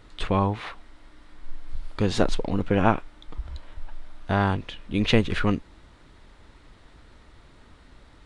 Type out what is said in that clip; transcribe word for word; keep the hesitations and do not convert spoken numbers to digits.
twelve, because that's what I want to put it at, and you can change it if you want